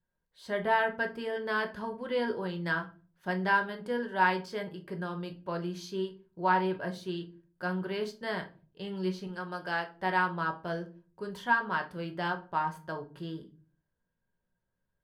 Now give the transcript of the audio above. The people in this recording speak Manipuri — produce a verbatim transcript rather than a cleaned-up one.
ꯁꯔꯗꯥꯔ ꯄꯇꯦꯜꯅ ꯊꯧꯕꯨꯔꯦꯜ ꯑꯣꯏꯅ fundamental rights and economic policy ꯋꯥꯔꯦꯞ ꯑꯁꯤ ꯀꯪꯒ꯭ꯔꯦꯁꯅ ꯏꯪ ꯂꯤꯁꯤꯡ ꯑꯃꯒ ꯇꯔꯥꯃꯥꯄꯜ ꯀꯨꯟꯊ꯭ꯔꯥꯃꯥꯊꯣꯢꯗ ꯄꯥꯁ ꯇꯧꯈꯤ꯫